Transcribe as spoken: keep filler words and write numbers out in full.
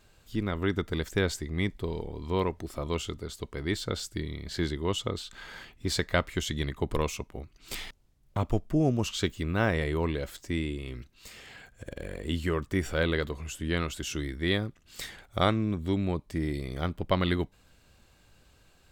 Εκεί να βρείτε τελευταία στιγμή το δώρο που θα δώσετε στο παιδί σας, στη σύζυγό σας ή σε κάποιο συγγενικό πρόσωπο. Από πού όμως ξεκινάει όλη αυτή ε, η γιορτή, θα έλεγα, των Χριστουγέννων στη Σουηδία? Αν δούμε ότι, αν το πάμε λίγο